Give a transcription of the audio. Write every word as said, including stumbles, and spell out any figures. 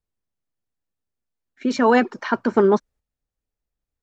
في شوايه بتتحط في النص.